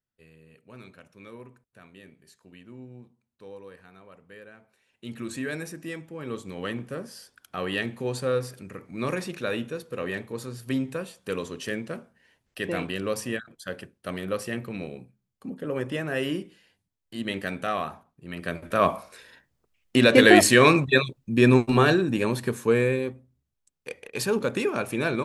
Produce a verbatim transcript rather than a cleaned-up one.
Eh, bueno, en Cartoon Network también, Scooby-Doo, todo lo de Hanna-Barbera. Inclusive en ese tiempo, en los noventas, habían cosas, re- no recicladitas, pero habían cosas vintage de los ochenta que Sí. también lo hacían, o sea, que también lo hacían como, como que lo metían ahí y me encantaba, y me encantaba. Y la Siento, televisión, bien, bien o mal, digamos que fue, e- es educativa al final, ¿no?